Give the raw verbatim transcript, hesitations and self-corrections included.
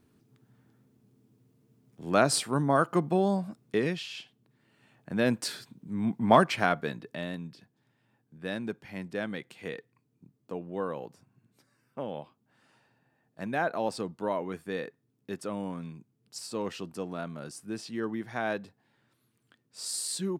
less remarkable-ish. And then t- March happened, and then the pandemic hit the world. Oh, and that also brought with it its own social dilemmas. This year we've had super